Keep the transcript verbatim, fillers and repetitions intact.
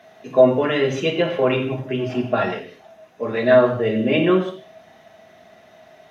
Se compone de siete aforismos principales, ordenados del menos